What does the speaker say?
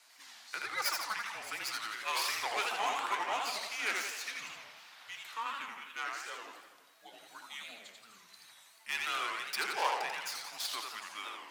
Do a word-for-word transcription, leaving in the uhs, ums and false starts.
And they've got some pretty cool things to do. Oh, but on, but on the P S two, we kind of maxed out what we were able to do. In, uh, in Deadlock, they did some cool stuff with the